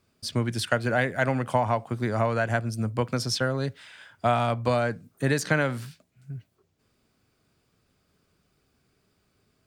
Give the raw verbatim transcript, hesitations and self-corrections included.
This movie describes it. I, I don't recall how quickly how that happens in the book necessarily, uh, but it is kind of